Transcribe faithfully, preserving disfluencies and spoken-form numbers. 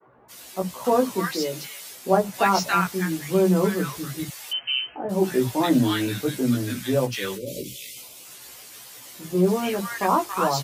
Of course it did. Why stop after you run over people? I hope they find them and put them in jail for life. They were in a crosswalk.